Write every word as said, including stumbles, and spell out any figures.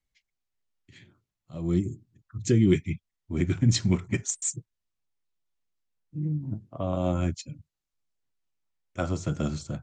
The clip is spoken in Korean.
아, 왜, 갑자기 왜, 왜 그런지 모르겠어. 음. 아, 참. 다섯 살, 다섯 살.